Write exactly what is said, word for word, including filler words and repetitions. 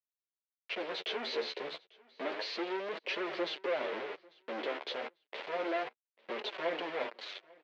She has two sisters, Maxine Childress Brown and Doctor Carla Ritarda Watts.